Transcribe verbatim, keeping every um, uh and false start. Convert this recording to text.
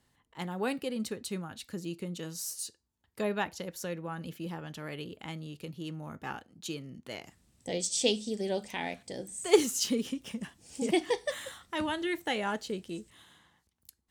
And I won't get into it too much because you can just go back to episode one if you haven't already, and you can hear more about Jin there. Those cheeky little characters. Those cheeky. Yeah. I wonder if they are cheeky.